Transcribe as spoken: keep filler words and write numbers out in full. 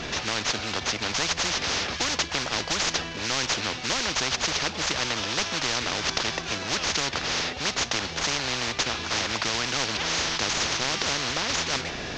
neunzehnhundertsiebenundsechzig und im August neunzehnhundertneunundsechzig hatten sie einen legendären Auftritt in Woodstock mit dem zehn Minuten I'm Going Home, das fortan meist am